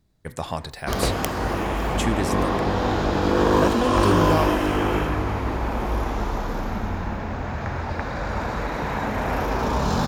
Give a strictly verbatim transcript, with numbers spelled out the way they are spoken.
of the haunted house. Chewed his lip.